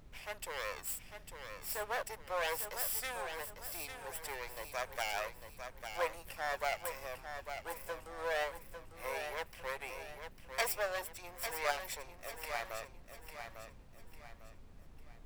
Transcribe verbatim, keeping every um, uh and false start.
Hunters. So what did Boris assume Dean was doing with that guy when he called out to him with the lure, "Hey, you're pretty," as well as Dean's reaction and comment.